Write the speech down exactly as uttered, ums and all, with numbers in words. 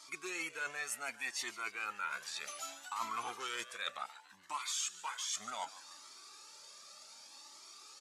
Gde i da ne zna gde će da ga nađe. A mnogo joj treba. Baš, baš mnogo.